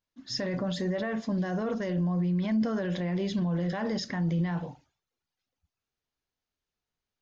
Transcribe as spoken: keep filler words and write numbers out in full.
Se le considera el fundador del movimiento del realismo legal escandinavo.